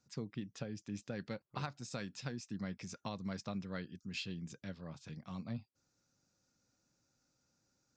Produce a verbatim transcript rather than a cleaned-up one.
talking toasties today, but I have to say toasty makers are the most underrated machines ever, I think, aren't they?